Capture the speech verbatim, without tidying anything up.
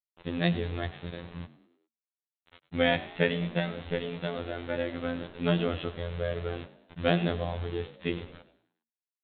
nehéz megszerezni. Mert szerintem, szerintem az emberekben, nagyon sok emberben benne van, hogy ez szép.